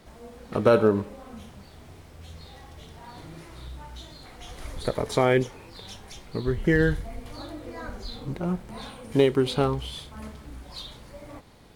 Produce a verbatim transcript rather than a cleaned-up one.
A bedroom. Step outside. Over here. And up. Neighbor's house.